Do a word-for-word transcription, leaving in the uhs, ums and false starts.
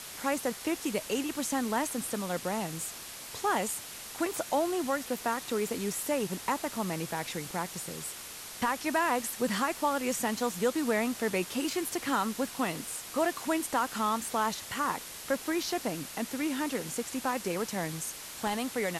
Priced at fifty to eighty percent less than similar brands. Plus, Quince only works with factories that use safe and ethical manufacturing practices. Pack your bags with high-quality essentials you'll be wearing for vacations to come with Quince. Go to quince.com slash pack for free shipping and three sixty-five day returns. Planning for your